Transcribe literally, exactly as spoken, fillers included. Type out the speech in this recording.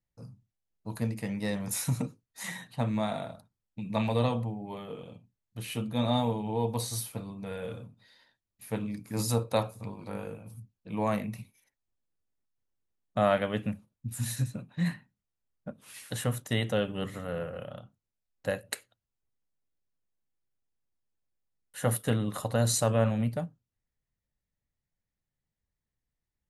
وكان كان جامد. لما لما ضربه بالشotgun، اه وهو باصص في ال في الجزة بتاعت ال- الواين دي. اه عجبتني. شفت ايه طيب غير آه، تاك؟ شفت الخطايا السبع المميتة؟